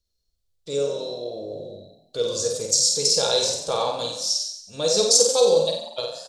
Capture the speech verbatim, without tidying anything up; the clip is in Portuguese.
pelo, pelos efeitos especiais e tal, mas, mas é o que você falou, né?